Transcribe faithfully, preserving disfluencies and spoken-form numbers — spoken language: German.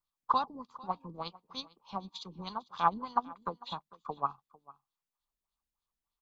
Kurz vor dem Weltkrieg herrschte hier noch reine Landwirtschaft vor.